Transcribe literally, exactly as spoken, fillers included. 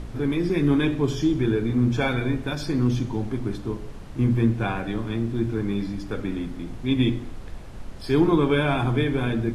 tre mesi e non è possibile rinunciare alle tasse se non si compie questo inventario entro i tre mesi stabiliti. Quindi se uno doveva, aveva il